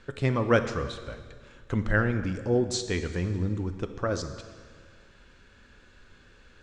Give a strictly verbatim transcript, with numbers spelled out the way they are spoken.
There came a retrospect, comparing the old state of England with the present.